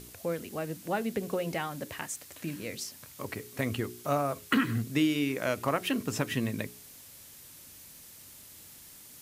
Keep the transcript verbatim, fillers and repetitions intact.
poorly, why, we, why we've been going down the past few years. Okay, thank you. Uh, the uh, corruption perception index